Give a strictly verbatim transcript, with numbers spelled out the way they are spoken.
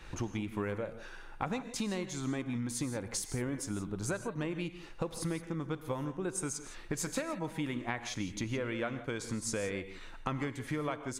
which will be forever. I think teenagers are maybe missing that experience a little bit. Is that what maybe helps make them a bit vulnerable? It's this, it's a terrible feeling actually to hear a young person say, I'm going to feel like this